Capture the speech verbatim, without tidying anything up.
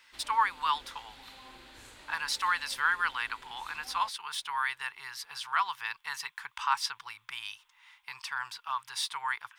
Story well told, and a story that's very relatable, and it's also a story that is as relevant as it could possibly be in terms of the story of